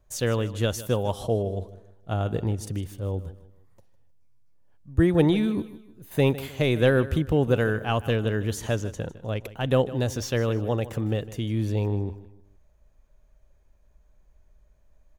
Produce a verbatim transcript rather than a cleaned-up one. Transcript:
necessarily just fill a hole uh, that needs to be filled. Bree, when you think, hey, there are people that are out there that are just hesitant, like, I don't necessarily want to commit to using